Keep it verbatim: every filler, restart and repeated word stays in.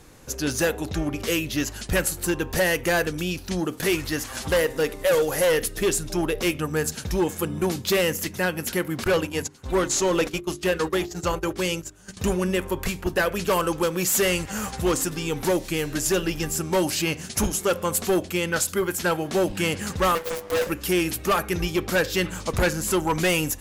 Masters echo through the ages, pencil to the pad, guiding me through the pages. Led like arrowheads, piercing through the ignorance. Do it for new gens, stick noggins carry brilliance. Words soar like eagles, generations on their wings. Doing it for people that we honor when we sing. Voice of the unbroken, resilience in motion. Truths left unspoken, our spirits now awoken. Round barricades, blocking the oppression. Our presence still remains.